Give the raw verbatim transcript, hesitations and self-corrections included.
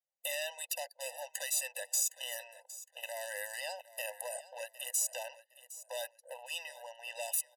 And we talked about home price index in in our area and what, what it's done. But we knew when we left